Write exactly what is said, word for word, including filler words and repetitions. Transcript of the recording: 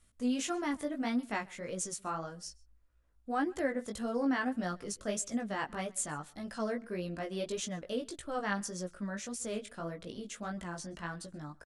The usual method of manufacture is as follows. One-third of the total amount of milk is placed in a vat by itself and colored green by the addition of eight to twelve ounces of commercial sage color to each one thousand pounds of milk.